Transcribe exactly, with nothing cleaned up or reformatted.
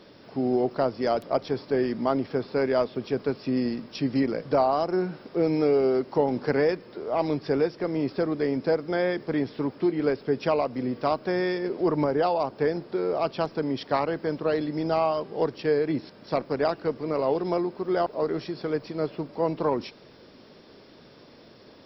cu ocazia acestei manifestări a societății civile. Dar, în concret, am înțeles că Ministerul de Interne, prin structurile special abilitate, urmăreau atent această mișcare pentru a elimina orice risc. S-ar părea că, până la urmă, lucrurile au reușit să le țină sub control.